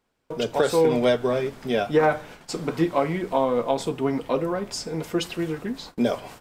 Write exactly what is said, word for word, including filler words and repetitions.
The Preston Webb rite, yeah. Yeah, so, but the, are you uh, also doing other rites in the first three degrees? No.